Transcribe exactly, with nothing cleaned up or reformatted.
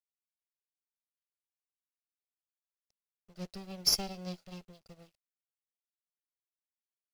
Готовим с Ириной Хлебниковой.